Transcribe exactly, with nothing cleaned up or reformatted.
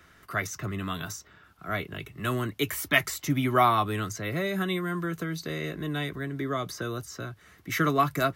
Christ coming among us. All right, like, no one expects to be robbed. We don't say, hey, honey, remember Thursday at midnight, we're going to be robbed, so let's uh, be sure to lock up